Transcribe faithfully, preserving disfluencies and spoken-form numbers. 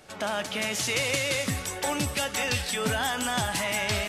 कैसे उनका दिल चुराना है।